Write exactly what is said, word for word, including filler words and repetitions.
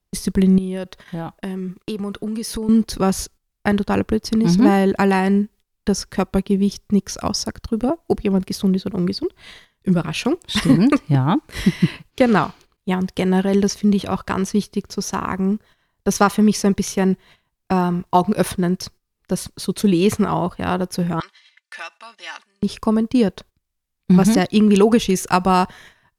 undiszipliniert, ja. ähm, eben und ungesund, was ein totaler Blödsinn ist, mhm. weil allein das Körpergewicht nichts aussagt drüber, ob jemand gesund ist oder ungesund. Überraschung. Stimmt, ja. Genau. Ja, und generell, das finde ich auch ganz wichtig zu sagen, das war für mich so ein bisschen ähm, augenöffnend, das so zu lesen auch, ja, oder zu hören. Körper werden nicht kommentiert, mhm. was ja irgendwie logisch ist, aber